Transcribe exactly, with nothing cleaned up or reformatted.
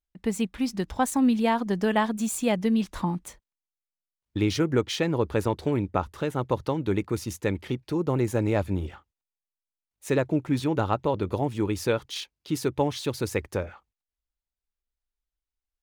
peser plus de trois cents milliards de dollars d'ici à deux mille trente. Les jeux blockchain représenteront une part très importante de l'écosystème crypto dans les années à venir. C'est la conclusion d'un rapport de Grand View Research, qui se penche sur ce secteur.